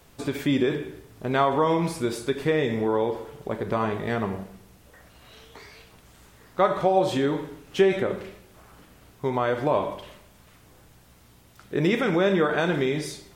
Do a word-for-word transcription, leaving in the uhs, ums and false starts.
is defeated and now roams this decaying world like a dying animal. God calls you Jacob, whom I have loved. And even when your enemies